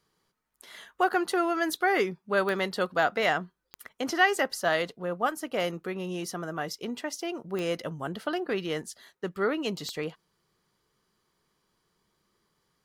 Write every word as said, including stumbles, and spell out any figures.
Welcome to A Woman's Brew, where women talk about beer. In today's episode, we're once again bringing you some of the most interesting, weird and wonderful ingredients the brewing industry